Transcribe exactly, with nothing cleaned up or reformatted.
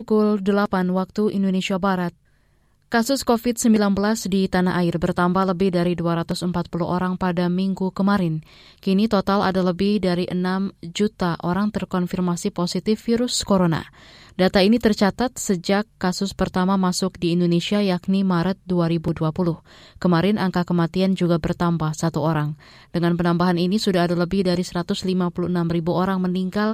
Pukul delapan waktu Indonesia Barat. Kasus covid sembilan belas di tanah air bertambah lebih dari dua ratus empat puluh orang pada minggu kemarin. Kini total ada lebih dari enam juta orang terkonfirmasi positif virus corona. Data ini tercatat sejak kasus pertama masuk di Indonesia yakni Maret dua ribu dua puluh. Kemarin angka kematian juga bertambah satu orang. Dengan penambahan ini sudah ada lebih dari seratus lima puluh enam ribu orang meninggal